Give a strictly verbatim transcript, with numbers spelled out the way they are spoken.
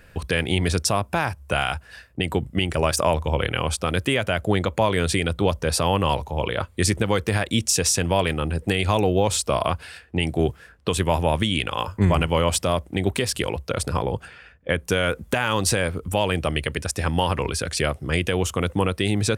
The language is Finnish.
suhteen ihmiset saa päättää, niin kuin minkälaista alkoholia ne ostaa. Ne tietää, kuinka paljon siinä tuotteessa on alkoholia. Ja sitten ne voi tehdä itse sen valinnan, että ne ei halua ostaa niin kuin tosi vahvaa viinaa, mm. vaan ne voi ostaa niin kuin keskiolutta, jos ne haluaa. Tämä on se valinta, mikä pitäisi tehdä mahdolliseksi. Ja mä itse uskon, että monet ihmiset